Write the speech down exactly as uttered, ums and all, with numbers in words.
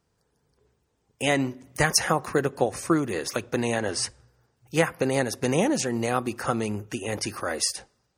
And that's how critical fruit is, like bananas. Yeah, bananas. Bananas are now becoming the Antichrist.